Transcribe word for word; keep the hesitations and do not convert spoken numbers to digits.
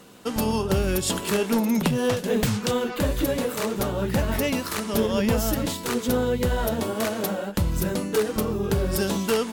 Bu عشق کلوم که انگار که که خدایه که خدایه واسش تو جایه زنده بود زنده